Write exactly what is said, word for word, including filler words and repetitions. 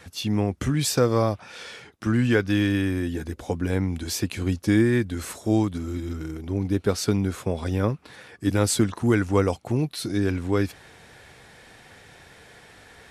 Effectivement, plus ça va, plus il y a des, il y a des problèmes de sécurité, de fraude, euh, donc des personnes ne font rien, et d'un seul coup elles voient leur compte et elles voient